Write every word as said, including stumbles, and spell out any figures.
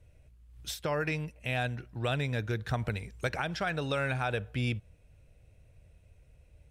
starting and running a good company. Like I'm trying to learn how to be